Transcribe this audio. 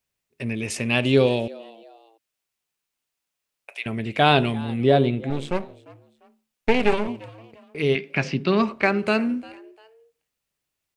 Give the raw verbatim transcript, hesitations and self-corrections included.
en el escenario latinoamericano, mundial incluso, pero eh, casi todos cantan